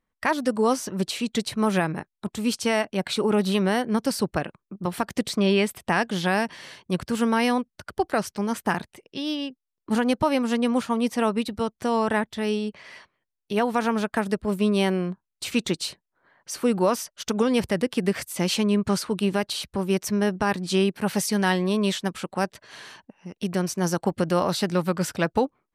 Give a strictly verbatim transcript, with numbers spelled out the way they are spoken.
Każdy głos wyćwiczyć możemy. Oczywiście jak się urodzimy, no to super, bo faktycznie jest tak, że niektórzy mają tak po prostu na start. I może nie powiem, że nie muszą nic robić, bo to raczej ja uważam, że każdy powinien ćwiczyć swój głos, szczególnie wtedy, kiedy chce się nim posługiwać, powiedzmy, bardziej profesjonalnie niż na przykład idąc na zakupy do osiedlowego sklepu.